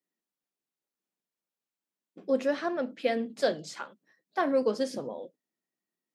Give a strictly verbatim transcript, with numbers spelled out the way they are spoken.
我觉得他们偏正常，但如果是什么